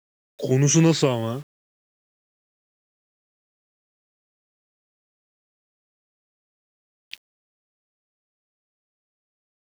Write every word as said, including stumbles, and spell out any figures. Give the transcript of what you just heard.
Konusu nasıl ama?